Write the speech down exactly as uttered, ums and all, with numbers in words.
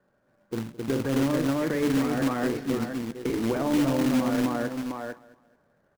The, the Benoist trademark is a well-known mark